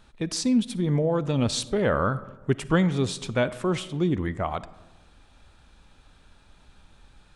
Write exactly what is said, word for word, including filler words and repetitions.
It seems to be more than a spare, which brings us to that first lead we got.